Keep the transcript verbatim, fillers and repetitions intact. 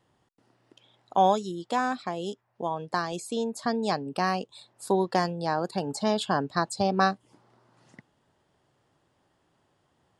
我依家喺黃大仙親仁街，附近有停車場泊車嗎